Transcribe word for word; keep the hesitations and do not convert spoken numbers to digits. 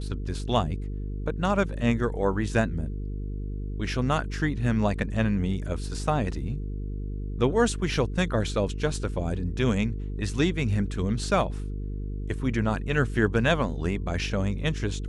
marks of dislike, but not of anger or resentment. We shall not treat him like an enemy of society. The worst we shall think ourselves justified in doing is leaving him to himself, if we do not interfere benevolently by showing interest